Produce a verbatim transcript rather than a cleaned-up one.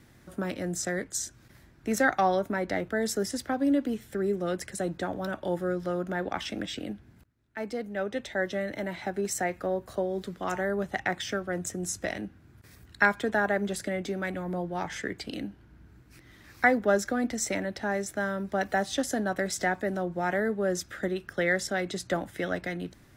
my inserts. These are all of my diapers, so this is probably going to be three loads because I don't want to overload my washing machine. I did no detergent and a heavy cycle cold water with an extra rinse and spin. After that, I'm just going to do my normal wash routine. I was going to sanitize them, but that's just another step, and the water was pretty clear, so I just don't feel like I need.